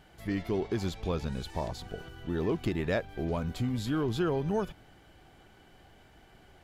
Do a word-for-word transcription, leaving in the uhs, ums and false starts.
vehicle is as pleasant as possible. We are located at one two zero zero North